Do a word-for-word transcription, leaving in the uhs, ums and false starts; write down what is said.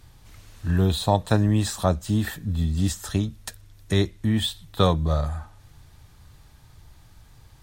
Le centre administratif du district est Ust'ob.